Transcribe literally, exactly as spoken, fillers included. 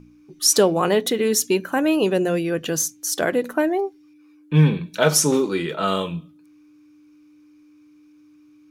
still wanted to do speed climbing, even though you had just started climbing? Mm, absolutely. Um,